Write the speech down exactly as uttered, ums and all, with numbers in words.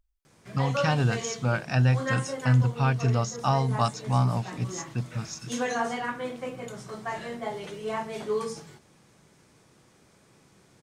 No candidates were elected and the party lost all but one of its deputies.